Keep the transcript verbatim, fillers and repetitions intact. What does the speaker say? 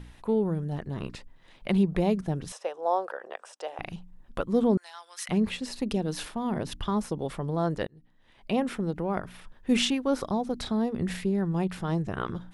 schoolroom that night, and he begged them to stay longer next day. But little Nell was anxious to get as far as possible from London, and from the dwarf, who she was all the time in fear might find them.